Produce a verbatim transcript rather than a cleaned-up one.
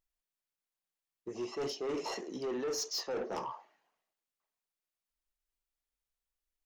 Di takayt, yal ass ttfadeɣ.